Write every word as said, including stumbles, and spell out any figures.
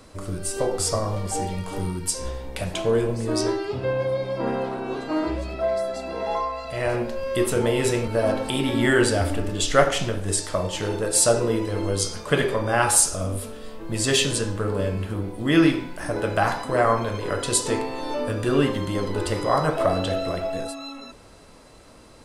It includes folk songs, it includes cantorial music. And it's amazing that eighty years after the destruction of this culture, that suddenly there was a critical mass of musicians in Berlin who really had the background and the artistic ability to be able to take on a project like this.